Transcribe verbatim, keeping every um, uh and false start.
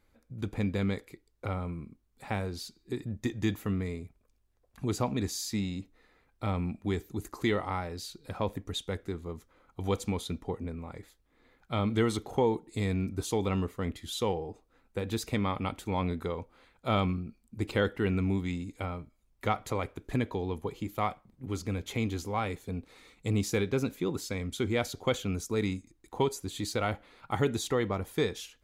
the pandemic um, has d- did for me was help me to see um, with with clear eyes a healthy perspective of of what's most important in life. Um, there was a quote in The Soul that I'm referring to, Soul, that just came out not too long ago. Um, the character in the movie uh, got to like the pinnacle of what he thought was going to change his life. And, and he said, it doesn't feel the same. So he asked a question. This lady quotes this. She said, I, I heard the story about a fish.